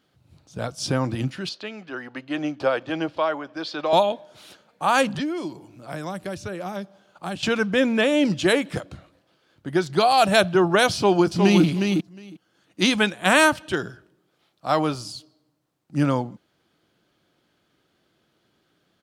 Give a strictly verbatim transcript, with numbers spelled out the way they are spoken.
Does that sound interesting? Are you beginning to identify with this at all? I do. I, like I say, I, I should have been named Jacob because God had to wrestle with me, with me, me even after I was, you know,